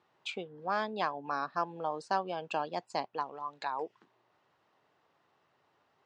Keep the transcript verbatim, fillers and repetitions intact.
荃灣油麻磡路收養左一隻流浪狗